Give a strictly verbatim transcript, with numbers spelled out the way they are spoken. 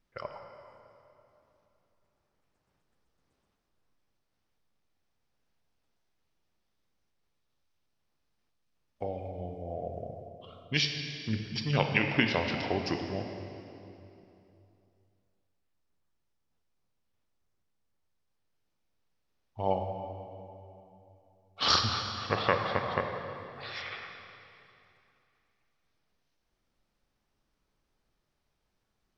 Ja.哦，你想你你想你会想去陶喆吗？哦，哈哈哈哈。